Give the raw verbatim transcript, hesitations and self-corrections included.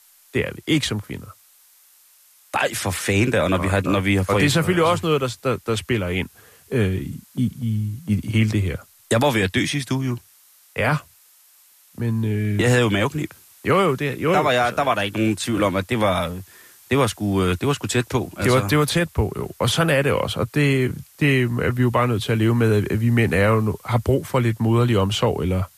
Det er vi ikke som kvinder. Nej, for fanden da, og når Nå, vi har... Når vi har og det er selvfølgelig også noget, der, der, der spiller ind øh, i, i, i hele det her. Jeg var ved at dø sidste uge, jo. Ja, men... Øh... Jeg havde jo maveknib. Jo, jo, det... Jo, jo, der, var jeg, der var der ikke nogen tvivl om, at det var... Det var sgu, det var sgu tæt på. Altså. Det, var, det var tæt på, jo. Og sådan er det også. Og det, det er vi jo bare nødt til at leve med, at vi mænd er jo, har brug for lidt moderlig omsorg, eller